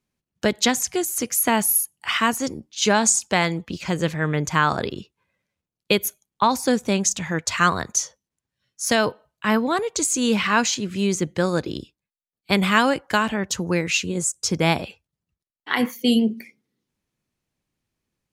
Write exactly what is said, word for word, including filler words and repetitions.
But Jessica's success hasn't just been because of her mentality. It's also thanks to her talent. So I wanted to see how she views ability and how it got her to where she is today. I think